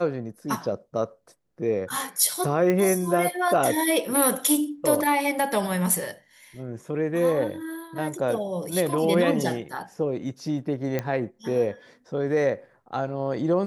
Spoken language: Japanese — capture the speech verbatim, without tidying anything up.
ウジに着いちゃあ、ったって言って、あ、ちょっ大と変だそれはったって大、もうきっとそ大変だと思います。う。うん、それで、ああ、ちょっなんかと飛ね、牢行機で飲んじゃっ屋にた。そう一時的に入って、それで、あの、いろん